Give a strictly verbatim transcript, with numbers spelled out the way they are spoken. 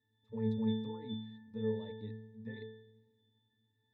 twenty twenty-three that are like it. They,